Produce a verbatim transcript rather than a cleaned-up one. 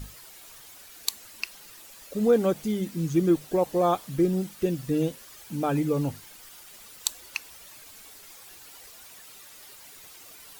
Kumwe noti nzeme klokla benu tenden mali lono.